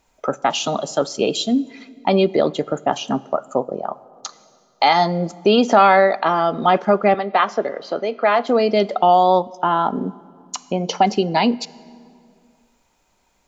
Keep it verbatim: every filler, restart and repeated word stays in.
professional association, and you build your professional portfolio. And these are um, my program ambassadors. So they graduated all um, in twenty nineteen.